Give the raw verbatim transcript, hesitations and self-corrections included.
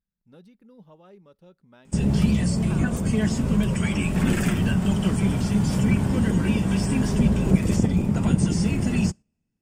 નજીકનું હવાઈ મથક Mangalore G S K Healthcare Supplement Trading located at Doctor Felix Street, corner Maria Cristina Street, Dumaguete City. Tapat sa Saint Teresa